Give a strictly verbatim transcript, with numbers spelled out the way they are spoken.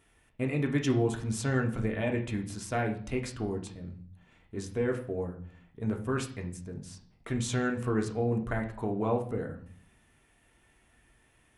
An individual's concern for the attitude society takes towards him is therefore, in the first instance, concern for his own practical welfare.